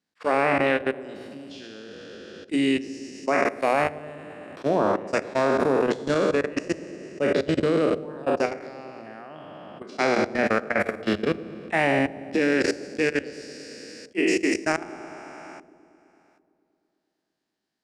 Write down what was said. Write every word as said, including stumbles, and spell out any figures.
primary feature is like five porn. It's like hardcore. There's no, there isn't, like if you go to Pornhub dot com now, which I would never ever do, and there's, there's, it's not